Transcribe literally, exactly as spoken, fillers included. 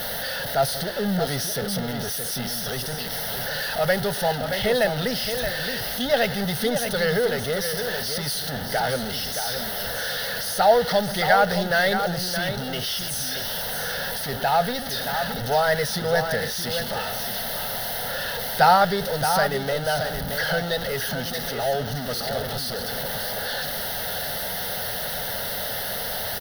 dass du Umrisse zumindest siehst, richtig? Aber wenn du vom hellen Licht direkt in die finstere Höhle gehst, siehst du gar nichts. Saul kommt gerade hinein und sieht nichts. Für David war eine Silhouette sichtbar. David und seine Männer können es nicht glauben, was gerade passiert.